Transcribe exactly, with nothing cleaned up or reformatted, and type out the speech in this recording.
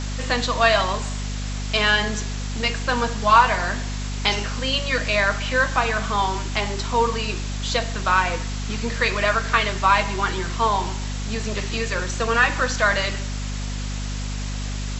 essential oils and mix them with water and clean your air, purify your home, and totally shift the vibe. You can create whatever kind of vibe you want in your home using diffusers. So when I first started,